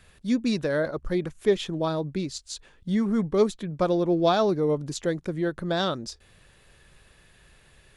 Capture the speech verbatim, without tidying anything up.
You be there, a prey to fish and wild beasts, you who boasted but a little while ago of the strength of your commands.